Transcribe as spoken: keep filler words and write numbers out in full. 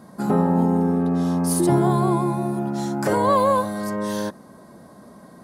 Cold, stone cold.